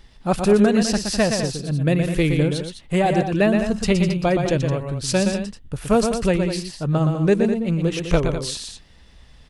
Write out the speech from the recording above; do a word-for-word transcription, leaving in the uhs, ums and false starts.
After many successes and many failures, he had at length attained by general consent the first place among living English poets.